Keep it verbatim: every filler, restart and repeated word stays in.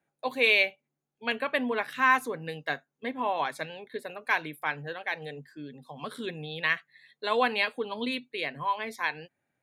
โอเค มันก็เป็นมูลค่าส่วนหนึ่ง แต่ไม่พออะ ฉัน คือฉันต้องการ refund ฉันต้องการเงินคืนของเมื่อคืนนี้นะ แล้ววันเนี้ยคุณต้องรีบเปลี่ยนห้องให้ฉัน